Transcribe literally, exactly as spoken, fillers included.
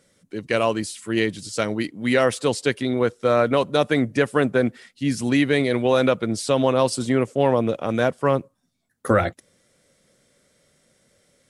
they've got all these free agents to sign. We we are still sticking with uh, no nothing different than he's leaving and we'll end up in someone else's uniform on the on that front. Correct.